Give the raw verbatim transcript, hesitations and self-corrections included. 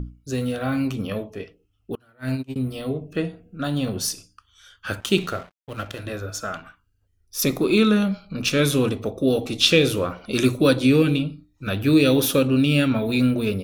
zenye rangi nyeupe. Una rangi nyeupe na nyeusi. Hakika unapendeza sana. Siku ile mchezo ulipokuwa ukichezwa ilikuwa jioni na juu ya uso wa dunia mawingu yenye